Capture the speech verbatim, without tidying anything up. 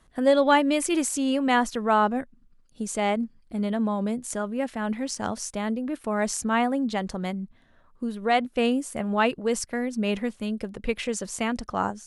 "A little white missy to see you, Master Robert," he said, and in a moment Sylvia found herself standing before a smiling gentleman, whose red face and white whiskers made her think of the pictures of Santa Claus.